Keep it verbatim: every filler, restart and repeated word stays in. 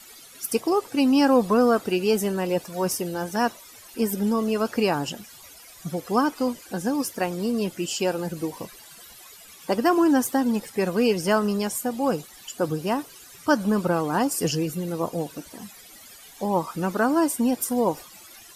Стекло, к примеру, было привезено лет восемь назад из Гномьего Кряжа в уплату за устранение пещерных духов. Тогда мой наставник впервые взял меня с собой, чтобы я поднабралась жизненного опыта. Ох, набралась, нет слов.